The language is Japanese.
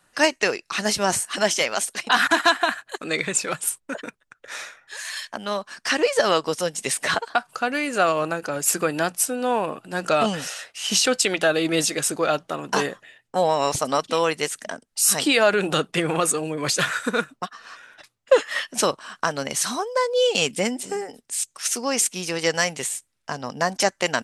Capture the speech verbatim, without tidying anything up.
帰って話します。話しちゃいます。とか言って。あはははお願いします。あの、軽井沢はご存知ですか？あ、軽井沢はなんかすごい夏のなんかうん。避暑地みたいなイメージがすごいあったのあ、で、もうその通スキー、りですか。スはい。キーあるんだって今まず思いました。そう。あのね、そんなに全然す、すごいスキー場じゃないんです。あの、なんちゃってな